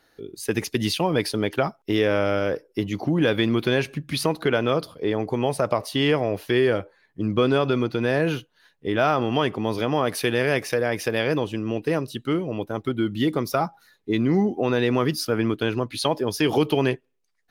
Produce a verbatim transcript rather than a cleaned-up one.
cette expédition avec ce mec-là. Et, euh, et du coup, il avait une motoneige plus puissante que la nôtre. Et on commence à partir, on fait euh, une bonne heure de motoneige. Et là, à un moment, il commence vraiment à accélérer, accélérer, accélérer dans une montée un petit peu. On montait un peu de biais comme ça. Et nous, on allait moins vite, parce qu'on avait une motoneige moins puissante et on s'est retourné.